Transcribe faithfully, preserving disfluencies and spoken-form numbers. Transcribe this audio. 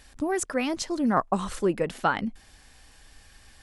Nora's grandchildren are awfully good fun.